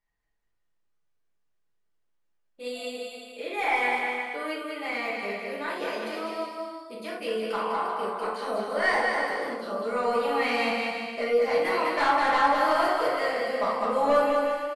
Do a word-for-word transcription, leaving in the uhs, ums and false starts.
Thì ý là tui là, kiểu, tui nói vậy chứ thì trước thì có, kiểu, có thử á, tui cũng từng thử rồi nhưng mà tại vì thấy nó hông đâu vào đâu hết cho nên là tui bỏ luôn.